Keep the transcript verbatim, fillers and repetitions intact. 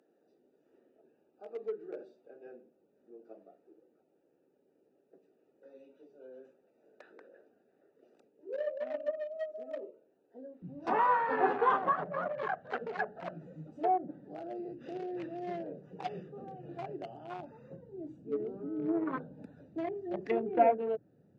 Have a good rest, and then we'll come back to work. Thank you, sir. Hello, hello. Jen, what are you doing here? I'm so excited.